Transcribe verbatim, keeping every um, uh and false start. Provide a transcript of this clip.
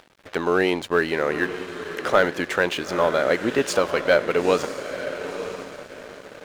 the Marines where, you know, you're climbing through trenches and all that. Like, we did stuff like that, but it wasn't